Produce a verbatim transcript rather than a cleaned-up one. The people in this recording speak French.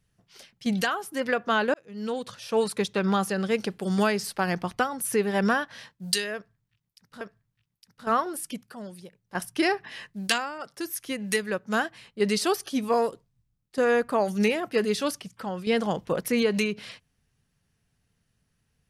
Puis dans ce développement-là, une autre chose que je te mentionnerai que pour moi est super importante, c'est vraiment de pr- prendre ce qui te convient. Parce que dans tout ce qui est développement, il y a des choses qui vont te convenir, puis il y a des choses qui ne te conviendront pas. Tu sais, il y a des...